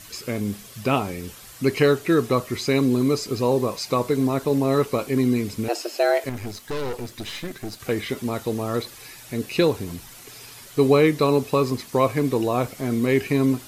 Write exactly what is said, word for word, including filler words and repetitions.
and dying. The character of Doctor Sam Loomis is all about stopping Michael Myers by any means necessary, and his goal is to shoot his patient, Michael Myers, and kill him. The way Donald Pleasence brought him to life and made him